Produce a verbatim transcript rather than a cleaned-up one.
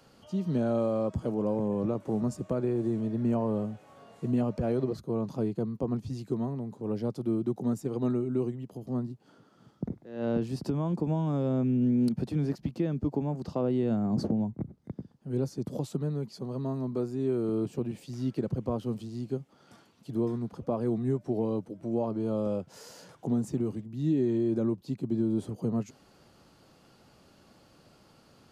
Mais euh, après, voilà, là pour le moment, c'est pas les, les, les, meilleures, euh, les meilleures périodes parce qu'on travaille quand même pas mal physiquement. Donc voilà, j'ai hâte de, de commencer vraiment le, le rugby proprement dit. Euh, justement, comment euh, peux-tu nous expliquer un peu comment vous travaillez euh, en ce moment? Mais là, c'est trois semaines qui sont vraiment basées euh, sur du physique et la préparation physique qui doivent nous préparer au mieux pour, pour pouvoir eh bien, euh, commencer le rugby et dans l'optique eh bien, de, de ce premier match.